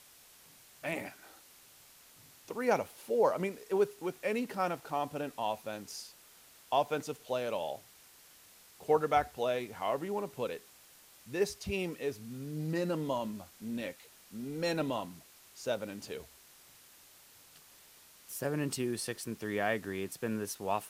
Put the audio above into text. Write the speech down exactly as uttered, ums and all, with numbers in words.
Man, three out of four. I mean, with with any kind of competent offense, offensive play at all, quarterback play, however you want to put it, this team is minimum, Nick, minimum seven and two. Seven and two, six and three. I agree. It's been this waff-